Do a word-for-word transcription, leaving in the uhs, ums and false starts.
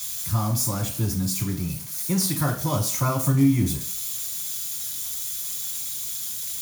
com slash business to redeem. Instacart Plus trial for new users.